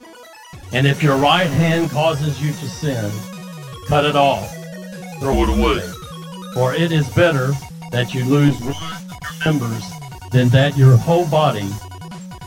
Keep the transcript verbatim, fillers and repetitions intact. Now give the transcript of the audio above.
And if your right hand causes you to sin, cut it off. Throw it away. For it is better that you lose one of your members than that your whole body